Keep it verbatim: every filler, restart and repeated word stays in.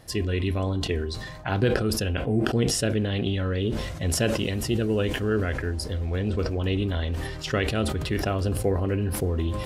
Let's see, Lady Volunteers. Abbott posted an oh point seven nine E R A and set the N C double A career records in wins with one eighty-nine, strikeouts with two thousand four hundred forty,